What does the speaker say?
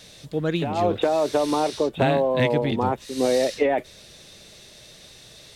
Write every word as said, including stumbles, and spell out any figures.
pomeriggio. Ciao, ciao, ciao Marco, ciao eh, Massimo e, e a